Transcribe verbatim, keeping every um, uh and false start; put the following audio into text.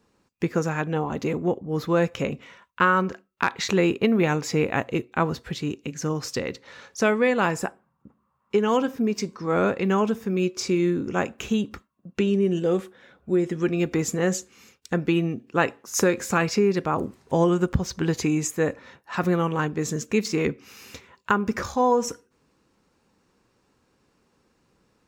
because I had no idea what was working. And actually, in reality, I, I was pretty exhausted. So I realized that in order for me to grow, in order for me to like keep being in love with running a business and being like so excited about all of the possibilities that having an online business gives you, and because